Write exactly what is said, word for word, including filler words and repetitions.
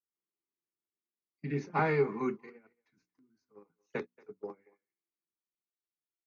"It is I who dare to do so," said the boy.